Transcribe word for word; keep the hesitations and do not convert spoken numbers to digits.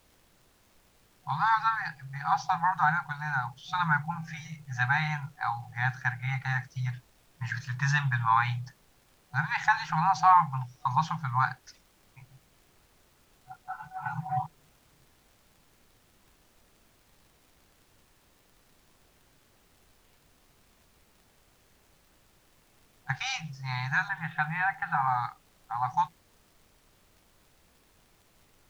والله ده بي- بيأثر برضه علينا كلنا، خصوصا لما يكون في زباين أو جهات خارجية كده كتير مش بتلتزم بالمواعيد. ده بيخلي شغلنا صعب بنخلصه في الوقت. أكيد يعني ده اللي بيخليني أركز على على خطة